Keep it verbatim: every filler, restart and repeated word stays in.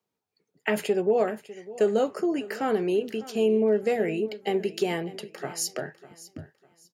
After the war, the local economy became more varied and began to prosper.